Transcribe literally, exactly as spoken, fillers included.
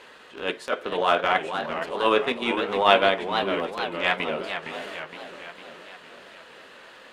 except for the live action ones. Although I think even the live action movie, like cameos.